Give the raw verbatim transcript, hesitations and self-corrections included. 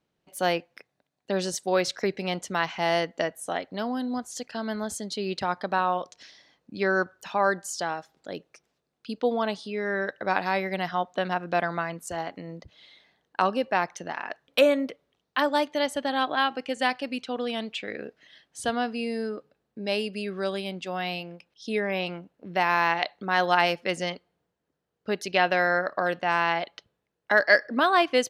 it's like there's this voice creeping into my head that's like, no one wants to come and listen to you talk about your hard stuff. Like, people want to hear about how you're going to help them have a better mindset, and I'll get back to that. And I like that I said that out loud, because that could be totally untrue. Some of you may be really enjoying hearing that my life isn't put together, or that or, or my life is